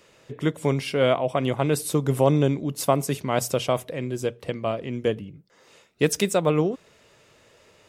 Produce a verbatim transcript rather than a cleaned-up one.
Glückwunsch äh, auch an Johannes zur gewonnenen U zwanzig Meisterschaft Ende September in Berlin. Jetzt geht's aber los.